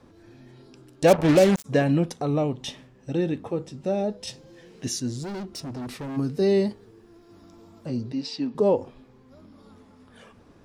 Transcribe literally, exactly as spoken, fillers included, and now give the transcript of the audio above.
Double lines, they are not allowed. Re-record that. This is it. And then from there, like this you go.